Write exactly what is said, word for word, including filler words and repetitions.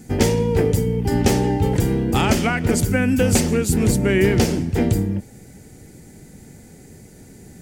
I'd like to spend this Christmas, baby,